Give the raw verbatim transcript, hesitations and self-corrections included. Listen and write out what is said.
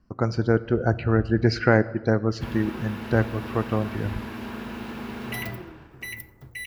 are considered to accurately describe the diversity in dipole protondia.